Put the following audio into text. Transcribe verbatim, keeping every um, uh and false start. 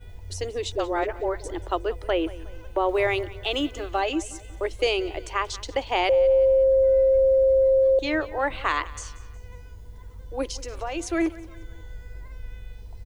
person who shall ride a horse in a public place while wearing any device or thing attached to the head, gear, or hat. Which device or